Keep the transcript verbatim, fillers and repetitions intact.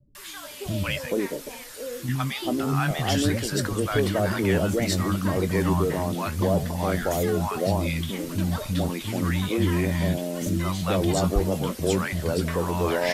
What do you think? What do you think? I mean, I mean, I'm interested because this goes back to, again, a recent article we did on what home buyers want in twenty twenty-three and the levels of importance, right, as a girl.